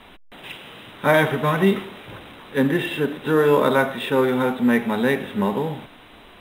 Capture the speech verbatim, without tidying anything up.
Hi everybody, in this tutorial I'd like to show you how to make my latest model.